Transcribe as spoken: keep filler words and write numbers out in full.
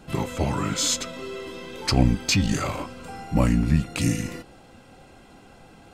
The Forest. Tontia, mein Liki.